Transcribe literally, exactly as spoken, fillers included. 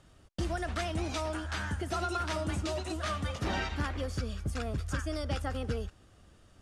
You want a brand new homie, cause all of my homies smoking. Pop your shit, twin, chasing it back, talking big.